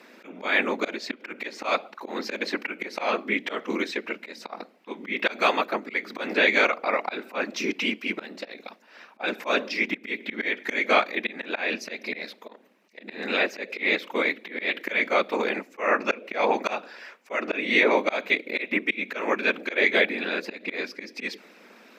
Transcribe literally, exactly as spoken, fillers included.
Wine होगा receptor के साथ, कौन से रिसेप्टर के साथ? बीटा टू रिसेप्टर के साथ। तो बीटा गामा कॉम्प्लेक्स बन जाएगा और अल्फा जीटीपी बन जाएगा। अल्फा जीटीपी एक्टिवेट करेगा एडेनिलाइल साइक्लेज को, एडेनिलाइल साइक्लेज को एक्टिवेट करेगा। तो इन फर्दर क्या होगा? फर्दर ये होगा कि एटीपी की कन्वर्जन करेगा एडेनिलाइल साइक्लेज किस चीज